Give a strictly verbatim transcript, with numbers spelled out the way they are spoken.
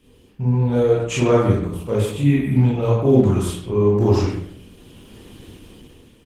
человека, спасти именно образ Божий.